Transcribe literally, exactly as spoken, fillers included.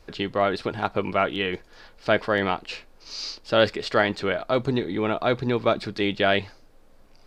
you, bro. This wouldn't happen without you. Thank you very much. So let's get straight into it. Open your, you want to open your virtual D J.